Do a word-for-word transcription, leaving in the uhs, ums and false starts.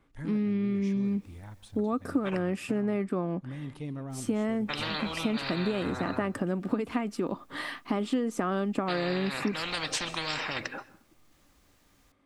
嗯，我可能是那种先先沉淀一下，但可能不会太久，还是想找人抒情。